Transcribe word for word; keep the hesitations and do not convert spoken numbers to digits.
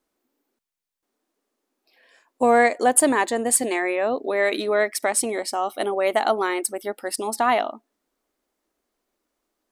Or let's imagine the scenario where you are expressing yourself in a way that aligns with your personal style.